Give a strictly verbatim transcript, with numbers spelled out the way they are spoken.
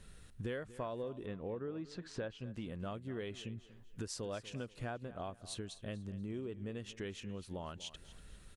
There followed in orderly succession the inauguration, the selection of cabinet officers, and the new administration was launched.